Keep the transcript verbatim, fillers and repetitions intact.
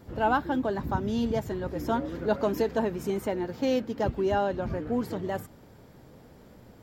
Trabajan con las familias en lo que son los conceptos de eficiencia energética, cuidado de los recursos, las